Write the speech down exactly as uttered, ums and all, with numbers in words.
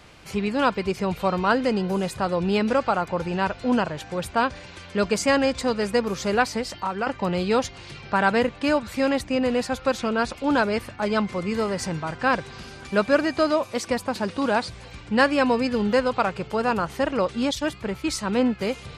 recibido una petición formal de ningún Estado miembro para coordinar una respuesta. Lo que se han hecho desde Bruselas es hablar con ellos para ver qué opciones tienen esas personas una vez hayan podido desembarcar. Lo peor de todo es que a estas alturas nadie ha movido un dedo para que puedan hacerlo, y eso es precisamente